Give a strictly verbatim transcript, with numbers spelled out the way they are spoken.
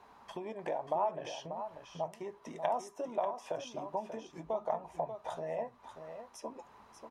frühen Germanischen markiert die erste Lautverschiebung den Übergang vom Prä zum